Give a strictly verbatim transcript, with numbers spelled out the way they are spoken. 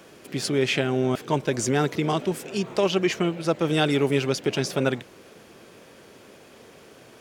Wpisuje się w kontekst zmian klimatów i to, żebyśmy zapewniali również bezpieczeństwo energetyczne.